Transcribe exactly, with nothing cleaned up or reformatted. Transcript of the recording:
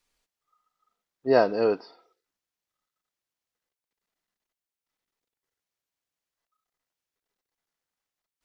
Yani evet.